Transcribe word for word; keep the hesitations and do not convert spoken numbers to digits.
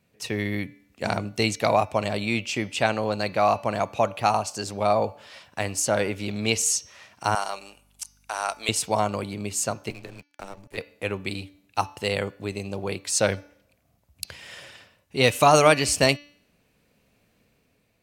to um, these go up on our YouTube channel and they go up on our podcast as well. And so if you miss um, uh, miss one or you miss something, then um, it, it'll be up there within the week. So, yeah, Father, I just thank